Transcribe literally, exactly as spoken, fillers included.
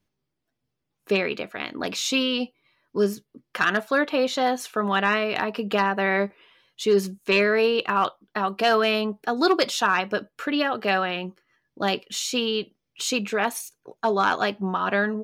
very different. Like, she was kind of flirtatious from what I, I could gather. She was very out outgoing, a little bit shy, but pretty outgoing. Like, she she dressed a lot like modern